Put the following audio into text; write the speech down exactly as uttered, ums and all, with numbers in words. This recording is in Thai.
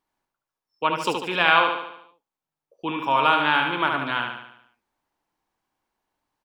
วันศุกร์ที่แล้วคุณขอลางานไม่มาทำงาน